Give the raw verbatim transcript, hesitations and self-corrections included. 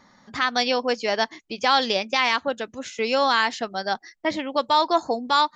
他们又会觉得比较廉价呀，或者不实用啊什么的。但是如果包个红包，